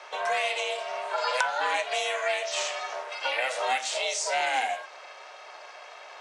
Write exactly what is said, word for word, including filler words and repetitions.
Pretty, and might be rich. That's what she said.